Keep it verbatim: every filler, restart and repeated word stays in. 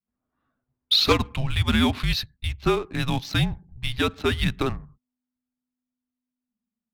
Sartu LibreOffice hitza edo zein bilatzailetan.